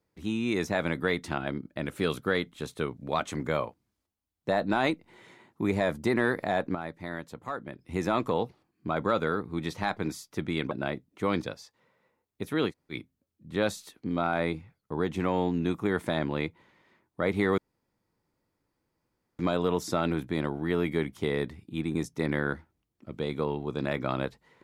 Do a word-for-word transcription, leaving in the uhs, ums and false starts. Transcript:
He is having a great time, and it feels great just to watch him go. That night, we have dinner at my parents' apartment. His uncle, my brother, who just happens to be in that night, joins us. It's really sweet. Just my original nuclear family right here with my little son, who's being a really good kid, eating his dinner, a bagel with an egg on it.